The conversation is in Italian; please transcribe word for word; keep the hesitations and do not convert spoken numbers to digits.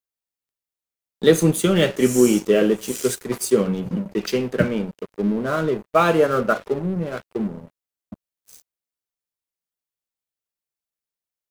Le funzioni attribuite alle circoscrizioni di decentramento comunale variano da comune a comune.